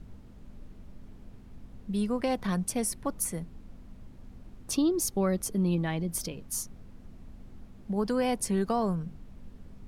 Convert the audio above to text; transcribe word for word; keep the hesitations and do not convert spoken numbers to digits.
미국의 단체 스포츠. Team sports in the United States. 모두의 즐거움.